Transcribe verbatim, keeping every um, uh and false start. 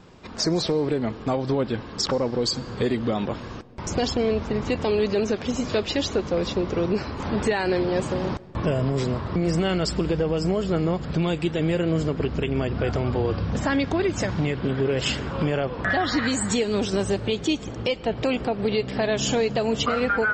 Всему свое время. На взводе. Скоро бросим. Эрик Бамба. С нашим менталитетом людям запретить вообще что-то очень трудно. Диана меня зовут. Да, нужно. Не знаю, насколько это возможно, но, думаю, какие-то меры нужно предпринимать по этому поводу. Сами курите? Нет, не курящий. Мера. Даже везде нужно запретить. Это только будет хорошо и тому человеку,